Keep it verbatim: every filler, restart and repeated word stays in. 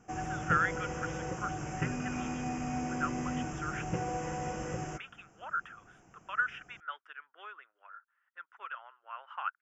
This is very good for sick persons and can be eaten without much exertion. Making water toast, the butter should be melted in boiling water and put on while hot.